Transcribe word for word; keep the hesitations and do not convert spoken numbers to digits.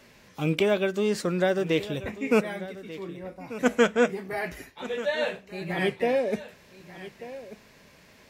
अंकित अगर तू ये सुन रहा है तो देख ले। ये बैठ